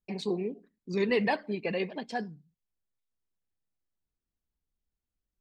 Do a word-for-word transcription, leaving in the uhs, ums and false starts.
đánh xuống dưới nền đất thì cái đấy vẫn là chân.